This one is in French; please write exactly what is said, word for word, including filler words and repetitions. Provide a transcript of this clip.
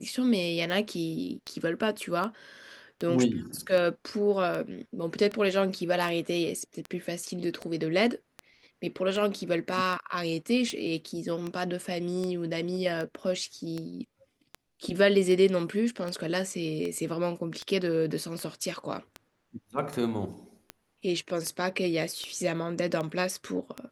sûr, mais il y en a qui qui veulent pas, tu vois? Donc je Oui. pense que pour, hem, bon peut-être pour les gens qui veulent arrêter, c'est peut-être plus facile de trouver de l'aide, mais pour les gens qui veulent pas arrêter ch et qui ont pas de famille ou d'amis, heu, proches qui qui veulent les aider non plus, je pense que là, c'est c'est vraiment compliqué de de s'en sortir, quoi. Exactement. Et je pense pas qu'il y a suffisamment d'aide en place pour, heu